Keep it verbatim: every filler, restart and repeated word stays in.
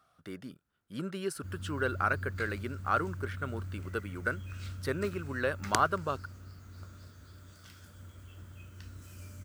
தேதி இந்திய சுற்றுச்சூழல் அறக்கட்டளையின் அருண் கிருஷ்ணமூர்த்தி உதவியுடன் சென்னையில் உள்ள மாதம்பாக்கம்